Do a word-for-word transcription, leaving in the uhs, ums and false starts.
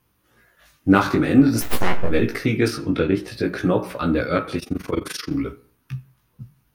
Nach dem Ende des Zweiten Weltkrieges unterrichtete Knopf an der örtlichen Volksschule.